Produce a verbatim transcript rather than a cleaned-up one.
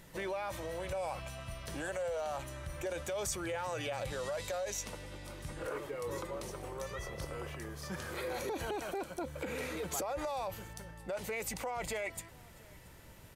be laughing when we knock. You're gonna uh, get a dose of reality out here, right guys? Big dose. Once and we'll run with some snowshoes. Signing off. Nothing fancy project.